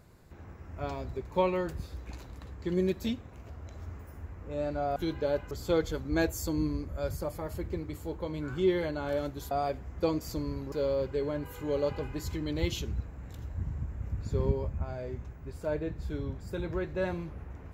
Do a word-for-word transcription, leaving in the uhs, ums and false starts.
uh, the colored community, and uh, that research. I've met some uh, South African before coming here, and I understand I've done some. Uh, they went through a lot of discrimination, so I decided to celebrate them